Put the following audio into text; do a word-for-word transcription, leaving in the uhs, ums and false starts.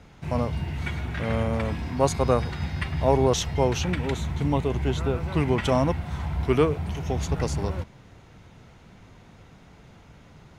Mana басқа да аурулар шықпау үшін осы крематорий пеште күл болып жанып, күлі қоқысқа тасталады.